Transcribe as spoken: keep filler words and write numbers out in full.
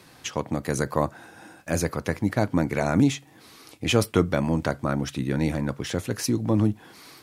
és hatnak ezek a, ezek a technikák, meg rám is, és azt többen mondták már most így a néhány napos reflexiókban, hogy